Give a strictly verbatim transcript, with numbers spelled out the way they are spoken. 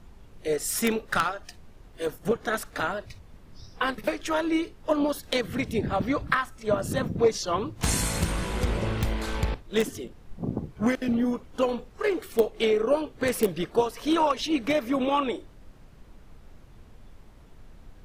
a SIM card, a voter's card, and virtually almost everything. Have you asked yourself questions? Listen, when you don't print for a wrong person because he or she gave you money,